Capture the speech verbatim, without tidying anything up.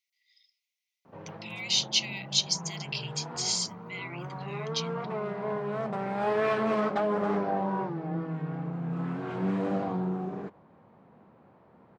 The parish church is dedicated to Saint Mary the Virgin.